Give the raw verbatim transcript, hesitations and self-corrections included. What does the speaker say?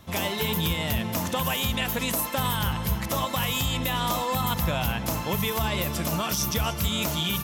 Колени, кто во имя Христа, кто во имя Аллаха убивает, но ждет их